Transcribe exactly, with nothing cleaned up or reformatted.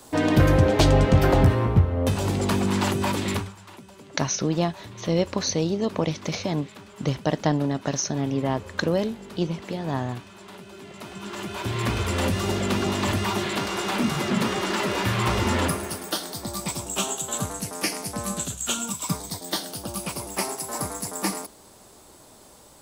Kazuya se ve poseído por este gen, despertando una personalidad cruel y despiadada.